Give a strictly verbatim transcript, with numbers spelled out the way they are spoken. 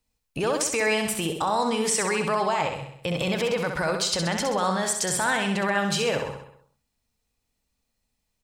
You'll experience the all-new Cerebral Way, an innovative approach to mental wellness designed around you.